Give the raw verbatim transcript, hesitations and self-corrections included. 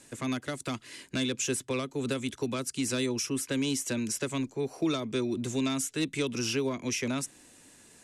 Stefana Krafta. Najlepszy z Polaków Dawid Kubacki zajął szóste miejsce. Stefan Kochula był dwunasty, Piotr Żyła osiemnasty.